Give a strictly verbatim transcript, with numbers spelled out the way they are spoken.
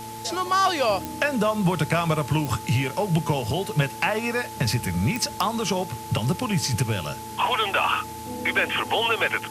Dat is normaal, joh. En dan wordt de cameraploeg hier ook bekogeld met eieren en zit er niets anders op dan de politie te bellen. Goedendag. U bent verbonden met het